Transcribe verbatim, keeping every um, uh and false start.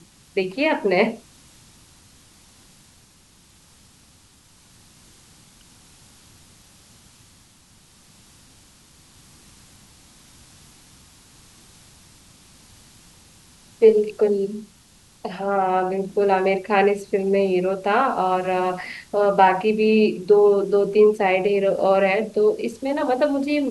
देखिए आपने। बिल्कुल। हाँ बिल्कुल, आमिर खान इस फिल्म में हीरो था। और अ, अ, बाकी भी दो दो तीन साइड हीरो और है, तो इसमें ना मतलब मुझे